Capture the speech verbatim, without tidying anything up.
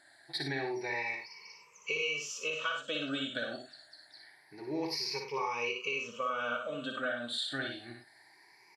The mill there is, it has been rebuilt, and the water supply is via underground stream.